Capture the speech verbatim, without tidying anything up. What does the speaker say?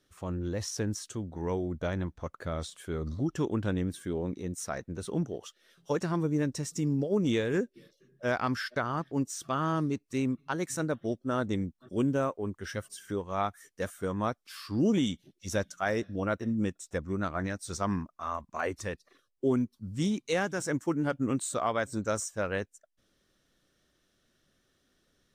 von Lessons to Grow, deinem Podcast für gute Unternehmensführung in Zeiten des Umbruchs. Heute haben wir wieder ein Testimonial äh, am Start und zwar mit dem Alexander Bogner, dem Gründer und Geschäftsführer der Firma Truly, die seit drei Monaten mit der Blue Naranja zusammenarbeitet. Und wie er das empfunden hat, mit uns zu arbeiten, das verrät